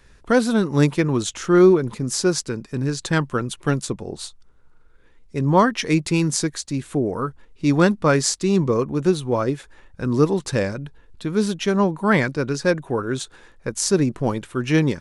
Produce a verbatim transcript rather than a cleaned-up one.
President Lincoln was true and consistent in his temperance principles. In March eighteen sixty-four, he went by steamboat with his wife and little Tad to visit General Grant at his headquarters at City Point, Virginia.